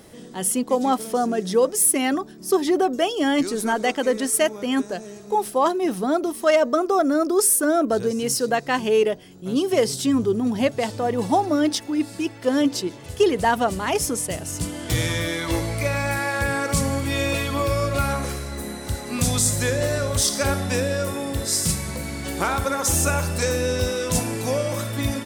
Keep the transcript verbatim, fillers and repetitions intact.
Assim como a fama de obsceno, surgida bem antes, na década de setenta, conforme Vando foi abandonando o samba do início da carreira e investindo num repertório romântico e picante, que lhe dava mais sucesso. Eu quero me enrolar nos teus cabelos, abraçar teu